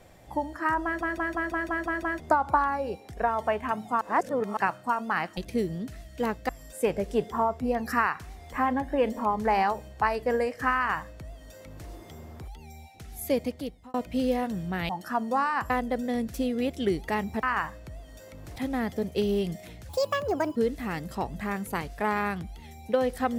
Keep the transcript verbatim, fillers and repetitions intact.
คุ้มค่ามากมากมากมากมากมากมากมากต่อไปเราไปทำความรู้จักกับความหมายหมายถึงหลักการเศรษฐกิจพอเพียงค่ะถ้านักเรียนพร้อมแล้วไปกันเลยค่ะเศรษฐกิจพอเพียงหมายของคำว่าการดำเนินชีวิตหรือการพัฒนาตนเองที่ตั้งอยู่บนพื้นฐานของทางสายกลางโดยคำ